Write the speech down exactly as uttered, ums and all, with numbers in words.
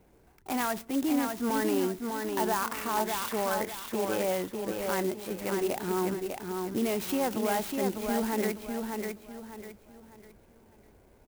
And I was thinking this morning, morning about how about short, short it is, the time that she's going to be at home. You know, she has less than two hundred, two hundred, two hundred